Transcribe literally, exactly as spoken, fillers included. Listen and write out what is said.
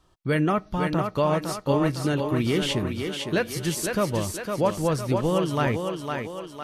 were not part of God's original creation. Let's discover what was the world like.